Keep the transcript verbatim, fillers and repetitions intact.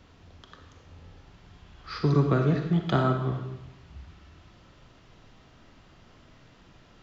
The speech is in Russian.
шуруповерт металлу